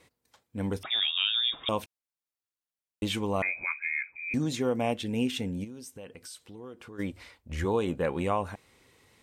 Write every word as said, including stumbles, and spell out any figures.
Number three, visualize. Use your imagination. Use that exploratory joy that we all have.